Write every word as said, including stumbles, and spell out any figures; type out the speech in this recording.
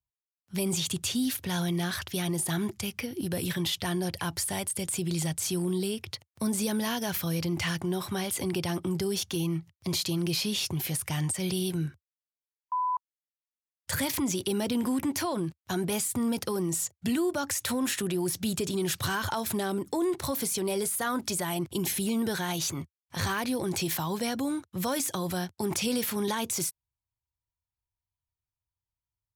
Wenn sich die tiefblaue Nacht wie eine Samtdecke über ihren Standort abseits der Zivilisation legt und sie am Lagerfeuer den Tag nochmals in Gedanken durchgehen, entstehen Geschichten fürs ganze Leben. Treffen Sie immer den guten Ton, am besten mit uns. Bluebox Tonstudios bietet Ihnen Sprachaufnahmen und professionelles Sounddesign in vielen Bereichen. Radio- und T V-Werbung, Voice-Over und Telefon-Leitsystem.